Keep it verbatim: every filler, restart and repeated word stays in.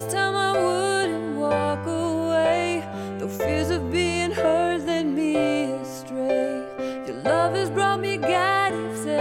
This time I wouldn't walk away, though fears of being hurt led me astray. Your love has brought me guidance.